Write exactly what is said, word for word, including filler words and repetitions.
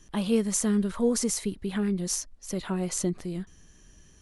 "I hear the sound of horses' feet behind us," said Hyacinthia.